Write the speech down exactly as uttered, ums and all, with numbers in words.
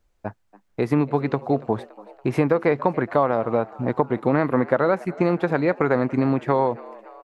Es decir, muy poquitos cupos. Y siento que es complicado, la verdad. Es complicado. Un ejemplo, mi carrera sí tiene mucha salida, pero también tiene mucho.